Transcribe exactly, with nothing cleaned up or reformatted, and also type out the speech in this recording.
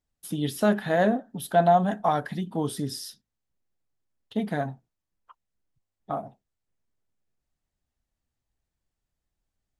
शीर्षक है, उसका नाम है आखिरी कोशिश। ठीक है। हाँ।